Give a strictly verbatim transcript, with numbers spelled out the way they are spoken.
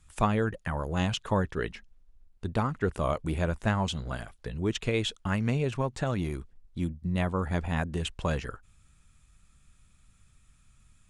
fired our last cartridge. The doctor thought we had a thousand left, in which case I may as well tell you you'd never have had this pleasure.